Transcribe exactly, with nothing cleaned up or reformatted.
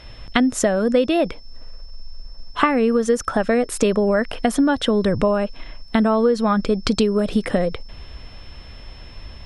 And so they did. Harry was as clever at stable work as a much older boy, and always wanted to do what he could.